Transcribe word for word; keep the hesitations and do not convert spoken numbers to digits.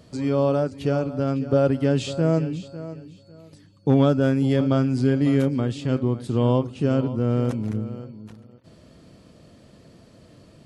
زیارت کردن، برگشتن، اومدن یه منزلی مشهد اتراق کردن.